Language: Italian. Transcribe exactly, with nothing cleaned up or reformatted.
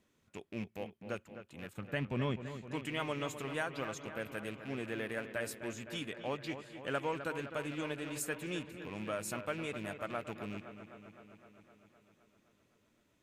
un po' da tutti. Nel frattempo noi continuiamo il nostro viaggio alla scoperta di alcune delle realtà espositive. Oggi è la volta del padiglione degli Stati Uniti. Colomba San Palmieri ne ha parlato con il